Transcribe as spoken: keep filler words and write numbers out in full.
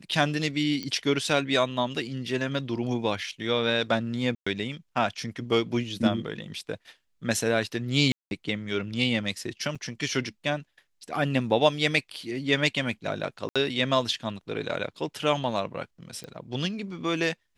kendini bir içgörüsel bir anlamda inceleme durumu başlıyor ve ben niye böyleyim? Ha çünkü bö- bu Hı yüzden hı. böyleyim işte. Mesela işte niye yemek yemiyorum? Niye yemek seçiyorum? Çünkü çocukken işte annem babam yemek yemek yemekle alakalı, yeme alışkanlıklarıyla alakalı travmalar bıraktı mesela. Bunun gibi böyle